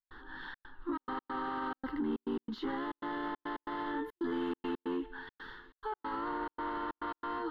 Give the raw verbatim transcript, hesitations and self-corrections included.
rock me gently. Oh,